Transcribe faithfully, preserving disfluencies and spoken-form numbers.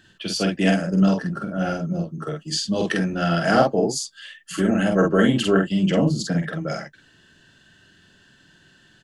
just like the the milk and uh, milk and cookies, milk and uh, apples. If we don't have our brains working, Jones is going to come back.